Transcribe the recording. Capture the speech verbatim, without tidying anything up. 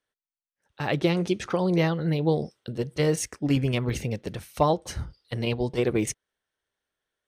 Uh, again, keep scrolling down, enable the disk, leaving everything at the default, enable database